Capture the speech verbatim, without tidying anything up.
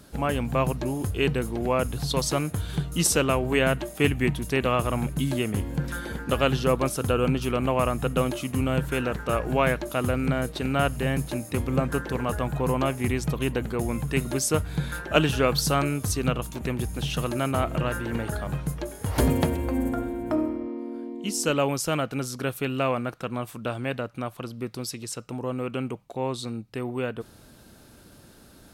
Mayam Bardou et de Gouad Sosan Isala Wiad Felbetute Dagaram Iyemi. Dagal Joban Sadadon Julana Waranta down Chiduna Felerta Waya Kalana China Den Chinteblanta Tornatan Coronavirus Rida Gawon Tegbisa Al Job San Sina Raftutem Jitna Shagalnana Rabi Maykam. Isala wansana tnazgra fi lawa naktar nan fudah medat na farz beton sigi satumro no don do cause te wiad